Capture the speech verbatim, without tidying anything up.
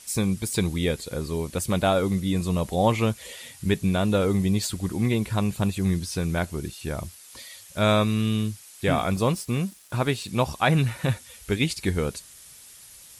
ein bisschen weird. Also, dass man da irgendwie in so einer Branche miteinander irgendwie nicht so gut umgehen kann, fand ich irgendwie ein bisschen merkwürdig, ja. Ähm, ja, hm. ansonsten habe ich noch einen Bericht gehört.